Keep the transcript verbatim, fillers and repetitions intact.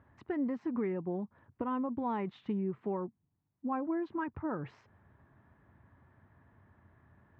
It's been disagreeable, but I'm obliged to you for... Why, where's my purse?